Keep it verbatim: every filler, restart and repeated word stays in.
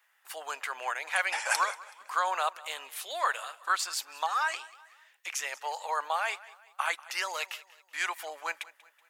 full winter morning, having gro- grown up in Florida versus my example or my idyllic, beautiful winter.